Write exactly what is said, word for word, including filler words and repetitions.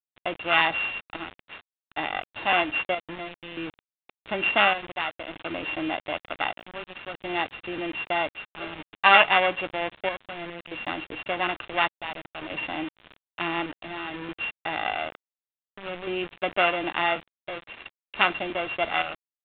address uh, uh, parents that may be concerned about the information that they're providing. We're just looking at students that um, are eligible for community sense. We still want to collect that information um, and uh, relieve the burden of, of counting those that are